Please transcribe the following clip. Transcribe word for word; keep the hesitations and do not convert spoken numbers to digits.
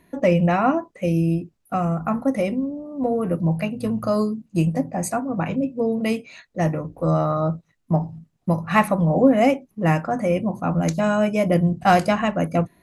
tiền đó thì ờ, ông có thể mua được một căn chung cư diện tích là sáu mươi bảy mét vuông đi, là được ờ, một một hai phòng ngủ rồi đấy, là có thể một phòng là cho gia đình, ờ, cho hai vợ chồng